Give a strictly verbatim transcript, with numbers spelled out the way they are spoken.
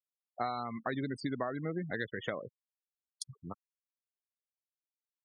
Um, are you going to see the Barbie movie? I guess Rachel is.